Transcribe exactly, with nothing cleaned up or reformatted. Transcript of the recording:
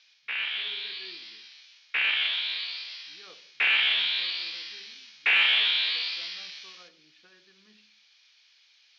Yok. Depremden sonra inşa edilmiş.